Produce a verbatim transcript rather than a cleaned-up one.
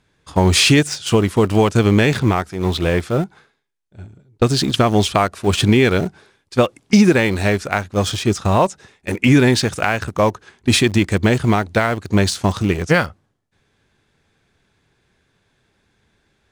gewoon shit, sorry voor het woord, hebben meegemaakt in ons leven. Uh, dat is iets waar we ons vaak voor generen. Terwijl iedereen heeft eigenlijk wel zijn shit gehad. En iedereen zegt eigenlijk ook, die shit die ik heb meegemaakt, daar heb ik het meeste van geleerd. Ja.